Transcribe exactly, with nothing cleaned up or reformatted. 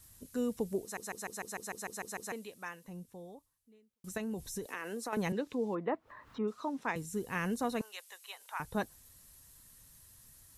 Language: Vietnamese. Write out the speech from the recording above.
cư phục vụ dạng dạng dạng dạng dạng dạng dạng dạng dạng trên địa bàn thành phố nên thuộc danh mục dự án do nhà nước thu hồi đất chứ không phải dự án do doanh nghiệp thực hiện thỏa thuận.